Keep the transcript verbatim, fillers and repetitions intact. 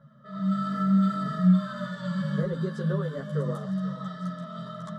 And it gets annoying after a while.